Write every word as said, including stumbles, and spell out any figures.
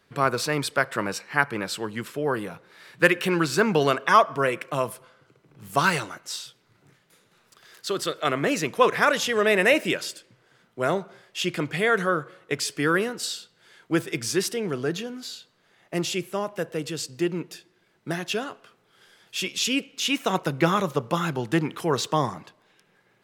by the same spectrum as happiness or euphoria, that it can resemble an outbreak of violence. So it's a, an amazing quote. How did she remain an atheist? Well, she compared her experience with existing religions, and she thought that they just didn't match up. She, she, she thought the God of the Bible didn't correspond.